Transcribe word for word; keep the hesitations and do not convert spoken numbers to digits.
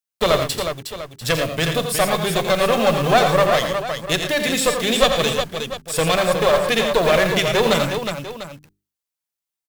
যে ମୁଁ ବିଦ୍ୟୁତ ସାମଗ୍ରୀ ଦୋକାନରୁ ମୋ ନୂଆ ଘର ପାଇଁ ଏତେ ଜିନିଷ କିଣିବା ପରେ ସେମାନେ ମୋତେ ଅତିରିକ୍ତ ୱାରେଣ୍ଟି ଦେଉନାହାନ୍ତି।